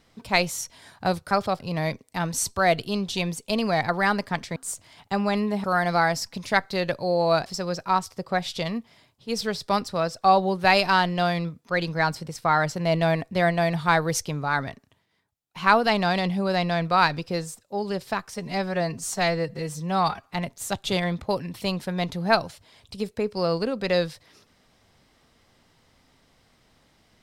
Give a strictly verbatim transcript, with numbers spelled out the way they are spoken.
case of health of, you know, um, spread in gyms anywhere around the country. And when the coronavirus contracted or so was asked the question, his response was, oh, well, they are known breeding grounds for this virus and they're known, they're a known high risk environment. How are they known and who are they known by? Because all the facts and evidence say that there's not. And it's such an important thing for mental health to give people a little bit of